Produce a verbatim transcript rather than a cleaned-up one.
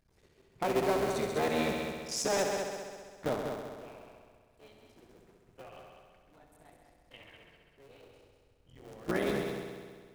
How do you get down those two? Ready, set, go. Into the website and create your brain.